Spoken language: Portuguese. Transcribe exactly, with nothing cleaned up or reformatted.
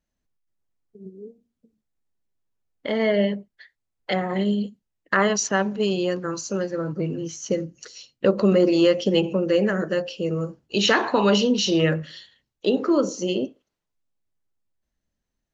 É, ai, ai, eu sabia, nossa, mas é uma delícia. Eu comeria que nem condenada aquilo. E já como hoje em dia. Inclusive,